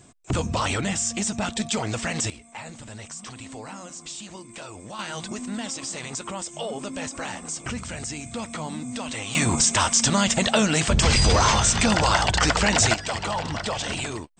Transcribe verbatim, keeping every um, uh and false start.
The Bioness is about to join the frenzy, and for the next twenty-four hours, she will go wild with massive savings across all the best brands. click frenzy dot com dot a u starts tonight and only for twenty-four hours. Go wild. click frenzy dot com dot a u